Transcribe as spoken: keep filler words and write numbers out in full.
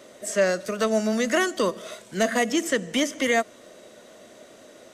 трудовому мигранту находиться без переоформления.